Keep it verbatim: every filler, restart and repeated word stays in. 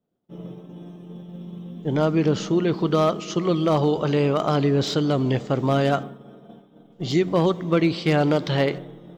जनाब रसूल खुदा सल्लल्लाहु अलैहि वसल्लम ने फरमाया, ये बहुत बड़ी ख़यानत है